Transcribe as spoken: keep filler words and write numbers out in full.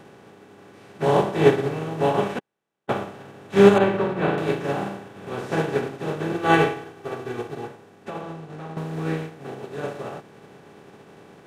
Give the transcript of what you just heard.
bỏ tiền bỏ sức, chưa ai công nhận gì cả, và xây dựng cho đến nay là được một trăm năm mươi bộ gia phả.